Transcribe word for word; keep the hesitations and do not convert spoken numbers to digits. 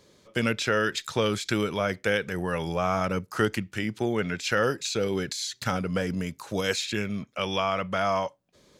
In a church close to it like that, there were a lot of crooked people in the church, so it's kind of made me question a lot about